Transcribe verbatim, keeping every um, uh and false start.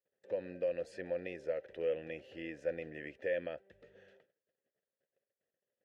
Donosimo niz aktuelnih i zanimljivih tema.